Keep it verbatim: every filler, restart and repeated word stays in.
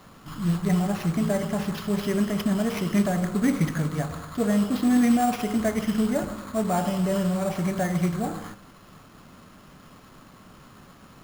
ये हमारा second target था सिक्स फोर सेवन का, इसने हमारे सेकंड टारगेट को भी हिट कर दिया। तो वैंकूवर में भी हमारा सेकंड टारगेट हिट हो गया और बाटा इंडिया में हमारा सेकंड टारगेट हिट हुआ।